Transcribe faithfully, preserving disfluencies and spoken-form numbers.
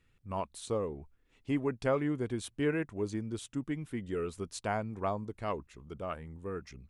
Not so. He would tell you that his spirit was in the stooping figures that stand round the couch of the dying Virgin.